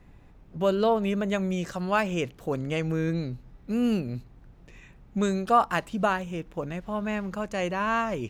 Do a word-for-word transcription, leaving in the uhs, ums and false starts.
บนโลกนี้มันยังมีคำว่าเหตุผลไงมึงอืมมึงก็อธิบายเหตุผลให้พ่อแม่มึงเข้าใจได้